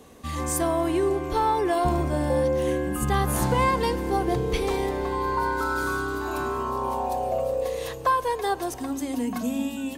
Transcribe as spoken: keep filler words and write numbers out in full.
So you pull over and start scrambling for a pin, but then the bus comes in again.